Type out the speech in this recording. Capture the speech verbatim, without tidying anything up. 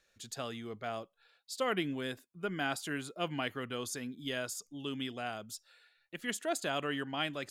to tell you about, starting with the masters of microdosing, yes, Lumi Labs. If you're stressed out or your mind likes